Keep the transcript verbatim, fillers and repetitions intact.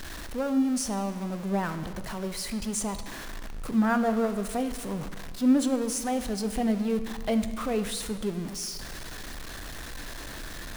Throwing himself on the ground at the Caliph's feet, he said, "Commander of the faithful, your miserable slave has offended you and craves forgiveness."